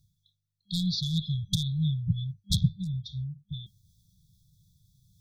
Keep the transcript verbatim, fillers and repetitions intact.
该小组被认为不应该被